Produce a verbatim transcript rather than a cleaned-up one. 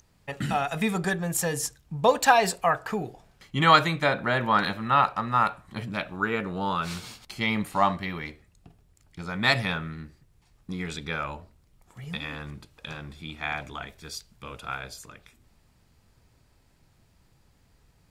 And, uh, Aviva Goodman says, bow ties are cool. You know, I think that red one, if I'm not, I'm not, that red one came from Pee-wee. Because I met him years ago. Really? And, and he had, like, just bow ties, like,